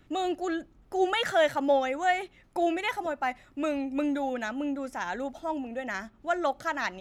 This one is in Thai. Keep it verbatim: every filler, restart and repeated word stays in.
มึงกูกูไม่เคยขโมยเว้ยกูไม่ได้ขโมยไปมึงมึงดูนะมึงดูสารรูปห้องมึงด้วยนะว่ารกขนาด